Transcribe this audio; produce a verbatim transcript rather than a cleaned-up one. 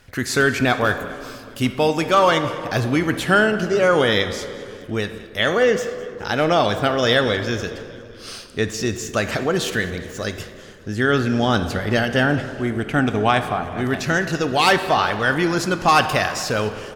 Electric Surge Network. Keep boldly going as we return to the airwaves with airwaves? I don't know. It's not really airwaves, is it? It's it's like, what is streaming? It's like zeros and ones, right, Darren? We return to the Wi-Fi. We return to the Wi-Fi wherever you listen to podcasts. So